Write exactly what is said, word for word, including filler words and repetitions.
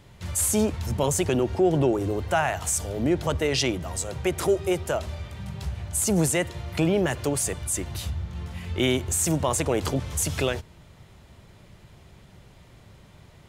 Si vous pensez que nos cours d'eau et nos terres seront mieux protégés dans un pétro-État, si vous êtes climato-sceptique et si vous pensez qu'on est trop petit clin,